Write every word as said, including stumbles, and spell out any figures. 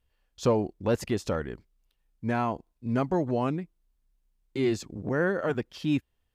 So let's get started. Now, number one is, where are the key